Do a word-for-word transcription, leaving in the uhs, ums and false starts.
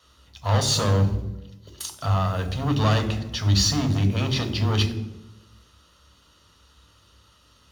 Also, uh, if you would like to receive the ancient Jewish